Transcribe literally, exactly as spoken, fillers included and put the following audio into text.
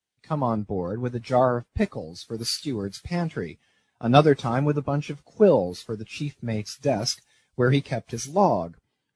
come on board with a jar of pickles for the steward's pantry, another time with a bunch of quills for the chief mate's desk, where he kept his log.